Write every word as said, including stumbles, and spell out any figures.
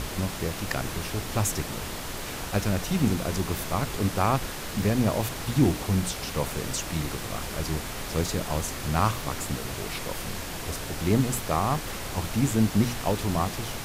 noch der gigantische Plastikmüll. Alternativen sind also gefragt und da werden ja oft Biokunststoffe ins Spiel gebracht, also solche aus nachwachsenden Rohstoffen. Das Problem ist da, auch die sind nicht automatisch